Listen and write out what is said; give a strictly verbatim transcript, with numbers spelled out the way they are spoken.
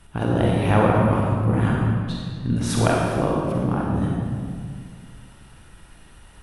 I lay, however, on the ground, and the sweat flowed from my limbs.